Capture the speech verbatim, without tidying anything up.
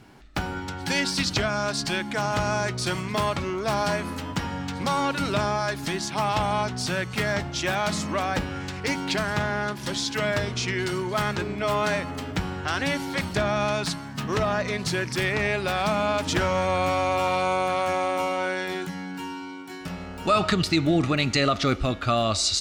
This is just a guide to modern life. Modern life is hard to get just right. It can frustrate you and annoy, and if it does, right into dear love joy. Welcome to the award-winning Dear Lovejoy podcast,